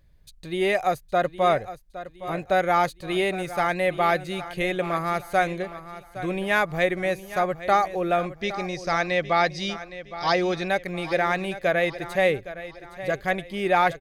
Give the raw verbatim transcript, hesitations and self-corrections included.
राष्ट्रीय स्तर पर, अन्तर्राष्ट्रीय निशानेबाजी खेल महासङ्घ दुनिया भरिमे सबटा ओलम्पिक निशानेबाजी आयोजनक निगरानी करैत छै, जखन कि राष्ट्रीय